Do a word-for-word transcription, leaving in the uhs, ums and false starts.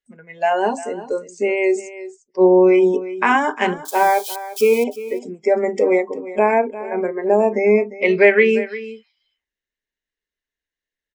mermeladas, entonces voy a anotar que definitivamente voy a comprar una mermelada de el berry